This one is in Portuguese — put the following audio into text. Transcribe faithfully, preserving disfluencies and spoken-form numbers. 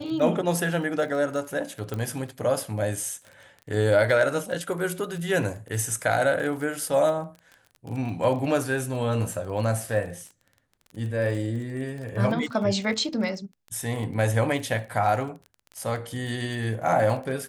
Não que eu não seja amigo da galera do Atlético, eu também sou muito próximo, mas eh, a galera do Atlético eu vejo todo dia, né? Esses caras eu vejo só um- algumas vezes no ano, sabe? Ou nas férias. E daí, Ah, não, fica mais realmente, divertido mesmo. sim, mas realmente é caro, só que, ah, é um preço